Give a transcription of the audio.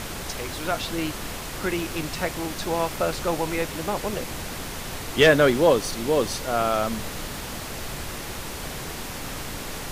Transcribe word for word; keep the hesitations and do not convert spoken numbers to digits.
Tiggs was actually pretty integral to our first goal when we opened him up, wasn't it? Yeah, no, he was. He was. Um,